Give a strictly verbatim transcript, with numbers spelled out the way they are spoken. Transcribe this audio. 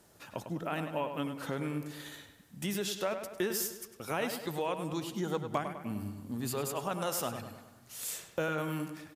auch gut einordnen können. Diese Stadt ist reich geworden durch ihre Banken. Wie soll es auch anders sein? Ähm,